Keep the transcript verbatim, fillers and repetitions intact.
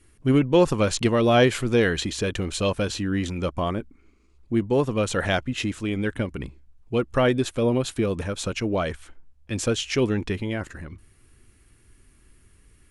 We would both of us give our lives for theirs, he said to himself as he reasoned upon it. We both of us are happy chiefly in their company. What pride this fellow must feel to have such a wife, and such children taking after him.